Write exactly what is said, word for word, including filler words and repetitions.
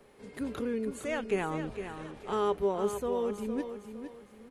Grün sehr gern, aber so die Mütze